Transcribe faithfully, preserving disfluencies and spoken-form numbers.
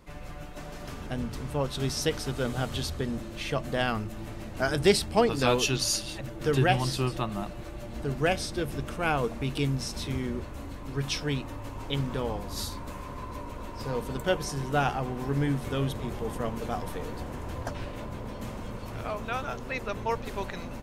And unfortunately, six of them have just been shot down. Uh, at this point, though, the rest, want to have done that. the rest of the crowd begins to retreat indoors. So for the purposes of that, I will remove those people from the battlefield. Oh, no, no, leave them. More people can